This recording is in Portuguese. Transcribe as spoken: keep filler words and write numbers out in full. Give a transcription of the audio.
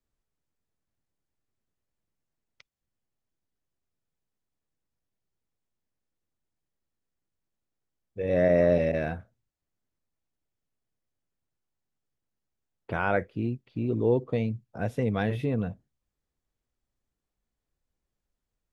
É, cara, que, que louco, hein? Assim, imagina.